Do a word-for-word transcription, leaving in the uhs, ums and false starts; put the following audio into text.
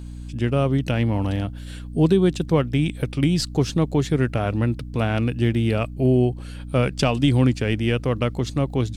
ਜਿਹੜਾ ਵੀ ਟਾਈਮ ਆਉਣਾ ਆ ਉਹਦੇ ਵਿੱਚ ਤੁਹਾਡੀ ਐਟਲੀਸਟ ਕੁਛ ਨਾ ਕੁਛ ਰਿਟਾਇਰਮੈਂਟ ਪਲਾਨ ਜਿਹੜੀ ਆ ਉਹ ਚੱਲਦੀ ਹੋਣੀ ਚਾਹੀਦੀ ਆ। ਤੁਹਾਡਾ ਕੁਛ ਨਾ ਕੁਛ